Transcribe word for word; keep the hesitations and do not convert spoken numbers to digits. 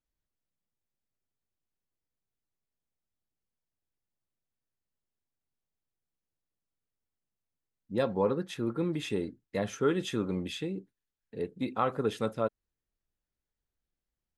Ya bu arada çılgın bir şey. Yani şöyle çılgın bir şey. Evet, bir arkadaşına